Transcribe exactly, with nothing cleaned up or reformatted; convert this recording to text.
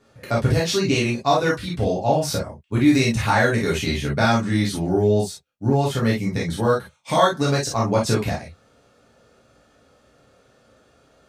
of potentially dating other people also. We do the entire negotiation of boundaries, rules, rules for making things work, hard limits on what's okay.